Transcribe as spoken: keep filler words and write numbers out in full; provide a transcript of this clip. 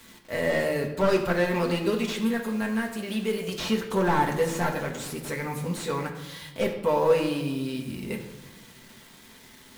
Eh, poi parleremo dei dodicimila condannati liberi di circolare, pensate alla giustizia che non funziona, e poi